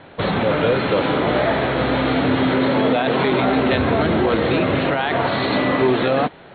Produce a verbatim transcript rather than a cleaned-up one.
Motors. So that, ladies and gentlemen, was the Trax Cruiser.